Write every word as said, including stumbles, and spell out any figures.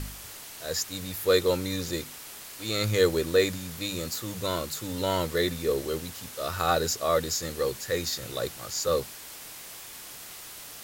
That's Stevie Fuego Music. We in here with Lady V and Too Gone Too Long Radio, where we keep the hottest artists in rotation, like myself.